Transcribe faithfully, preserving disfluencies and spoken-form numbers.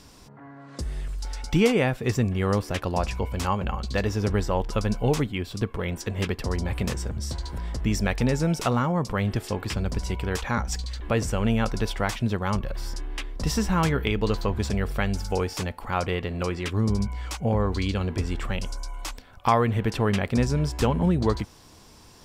D A F is a neuropsychological phenomenon that is as a result of an overuse of the brain's inhibitory mechanisms. These mechanisms allow our brain to focus on a particular task by zoning out the distractions around us. This is how you're able to focus on your friend's voice in a crowded and noisy room, or read on a busy train. Our inhibitory mechanisms don't only work